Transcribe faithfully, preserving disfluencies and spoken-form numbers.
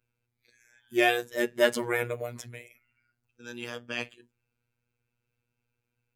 Yeah, that, that's a random one to me. And then you have vacuum.